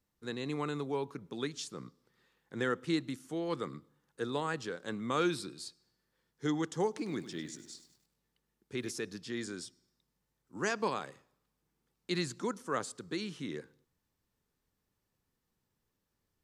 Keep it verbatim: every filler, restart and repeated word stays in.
than anyone in the world could bleach them. And there appeared before them Elijah and Moses, who were talking with Jesus. Peter said to Jesus, "Rabbi, it is good for us to be here."